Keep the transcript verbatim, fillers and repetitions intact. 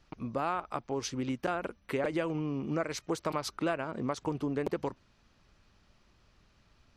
va a posibilitar que haya un, una respuesta más clara y más contundente por